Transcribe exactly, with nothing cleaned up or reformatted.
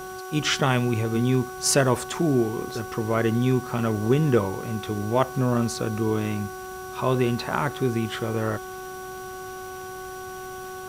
Each time we have a new set of tools that provide a new kind of window into what neurons are doing, how they interact with each other.